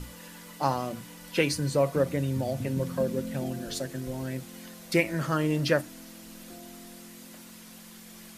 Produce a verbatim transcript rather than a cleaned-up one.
Um, Jason Zucker, Kenny Malkin, Rickard Rakell in your second line. Danton Heinen, Jeff